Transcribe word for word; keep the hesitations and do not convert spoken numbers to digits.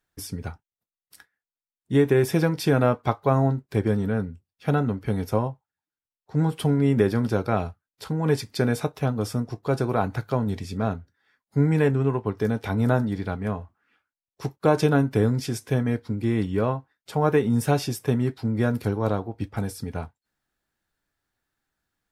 있습니다. 이에 대해 새정치연합 박광온 대변인은 현안 논평에서 국무총리 내정자가 청문회 직전에 사퇴한 것은 국가적으로 안타까운 일이지만 국민의 눈으로 볼 때는 당연한 일이라며 국가재난 대응 시스템의 붕괴에 이어 청와대 인사 시스템이 붕괴한 결과라고 비판했습니다.